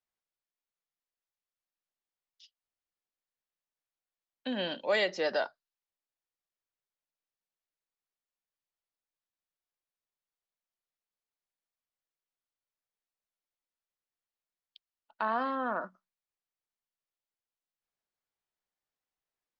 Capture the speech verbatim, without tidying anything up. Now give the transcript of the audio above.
嗯，我也觉得。啊。